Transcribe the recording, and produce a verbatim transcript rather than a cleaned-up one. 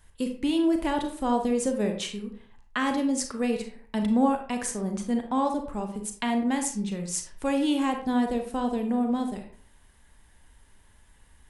If being without a father is a virtue, Adam is greater and more excellent than all the prophets and messengers, for he had neither father nor mother.